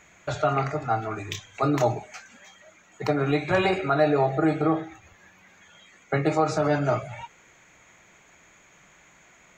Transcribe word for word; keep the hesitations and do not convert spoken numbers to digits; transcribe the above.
ಕಷ್ಟ ಅನ್ನೋಂಥದ್ದು ನಾನು ನೋಡಿದ್ದೀನಿ. ಒಂದು ಮಗು, ಯಾಕಂದರೆ ಲಿಟ್ರಲಿ ಮನೇಲಿ ಒಬ್ಬರು ಇದ್ದರು ಟ್ವೆಂಟಿ ಫೋರ್ ಸೆವೆನ್